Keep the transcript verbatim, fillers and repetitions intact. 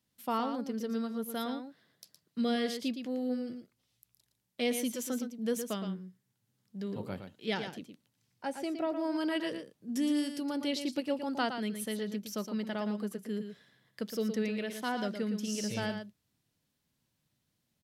falo, não temos a mesma relação, mas tipo é a situação tipo, da spam. Do, ok. Yeah, tipo, há sempre alguma maneira de tu manteres tipo aquele contato, nem que seja tipo só comentar alguma coisa que, que a pessoa meteu engraçada ou que eu meti engraçado.